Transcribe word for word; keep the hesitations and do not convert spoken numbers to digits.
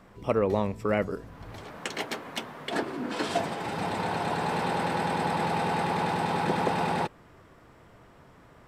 putter along forever.